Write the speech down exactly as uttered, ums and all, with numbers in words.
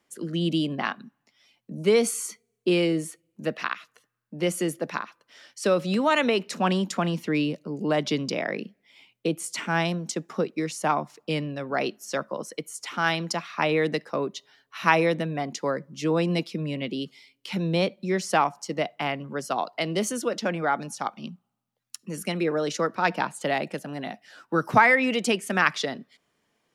leading them. This is the path. This is the path. So if you want to make twenty twenty-three legendary, it's time to put yourself in the right circles. It's time to hire the coach, hire the mentor, join the community, commit yourself to the end result. And this is what Tony Robbins taught me. This is going to be a really short podcast today because I'm going to require you to take some action.